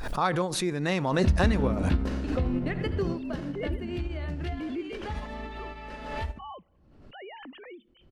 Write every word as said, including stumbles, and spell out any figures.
I don't see the name on it anywhere.